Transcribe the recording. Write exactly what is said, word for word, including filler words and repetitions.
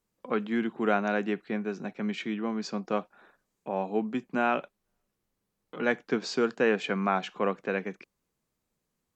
a Gyűrűk uránál egyébként ez nekem is így van, viszont a, a Hobbitnál legtöbbször teljesen más karaktereket